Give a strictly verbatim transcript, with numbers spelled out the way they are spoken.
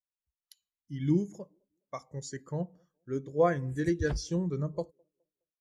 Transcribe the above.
Il ouvre, par conséquent, le droit à une délégation de n'importe qui.